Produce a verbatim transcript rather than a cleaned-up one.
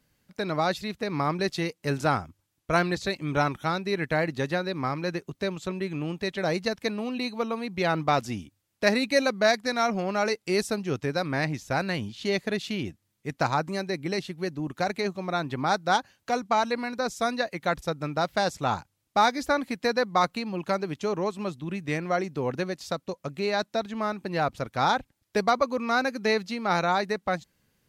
ਤੇ ਨਵਾਜ਼ ਸ਼ਰੀਫ ਦੇ ਮਾਮਲੇ 'ਚ ਇਲਜ਼ਾਮ। ਪ੍ਰਾਈਮ ਮਿਨਿਸਟਰ ਇਮਰਾਨ ਖਾਨ ਦੀ ਰਿਟਾਇਰਡ ਜੱਜਾਂ ਦੇ ਮਾਮਲੇ ਦੇ ਉੱਤੇ ਮੁਸਲਿਮ ਲੀਗ ਨੂਨ ਤੇ ਚੜ੍ਹਾਈ, ਜਦਕਿ ਨੂਨ ਲੀਗ ਵੱਲੋਂ ਵੀ ਬਿਆਨਬਾਜ਼ੀ। ਤਹਿਰੀਕੇ ਲਬੈਕ ਦੇ ਨਾਲ ਹੋਣ ਵਾਲੇ ਇਸ ਸਮਝੌਤੇ ਦਾ ਮੈਂ ਹਿੱਸਾ ਨਹੀਂ, ਸ਼ੇਖ ਰਸ਼ੀਦ। ਇਤਿਹਾਦੀਆਂ ਦੇ ਗਿਲੇ ਸ਼ਿਕਵੇ ਦੂਰ ਕਰਕੇ ਹੁਕਮਰਾਨ ਜਮਾਤ ਦਾ ਕੱਲ ਪਾਰਲੀਮੈਂਟ ਦਾ ਸਾਂਝਾ ਇਕੱਠ ਸੱਦਣ ਦਾ ਫੈਸਲਾ। ਪਾਕਿਸਤਾਨ ਖਿੱਤੇ ਦੇ ਬਾਕੀ ਮੁਲਕਾਂ ਦੇ ਵਿੱਚੋਂ ਰੋਜ਼ ਮਜ਼ਦੂਰੀ ਦੇਣ ਵਾਲੀ ਦੌੜ ਦੇ ਵਿੱਚ ਸਭ ਤੋਂ ਅੱਗੇ ਆ ਤਰਜਮਾਨ ਪੰਜਾਬ ਸਰਕਾਰ ਤੇ ਬਾਬਾ ਗੁਰੂ ਨਾਨਕ ਦੇਵ ਜੀ ਮਹਾਰਾਜ ਦੇ ਪੰਜ